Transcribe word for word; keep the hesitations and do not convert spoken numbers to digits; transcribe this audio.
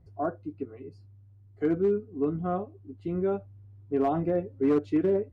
Arctic emeries: Kobu, Lunho, Lichinga, Milange, Riochire,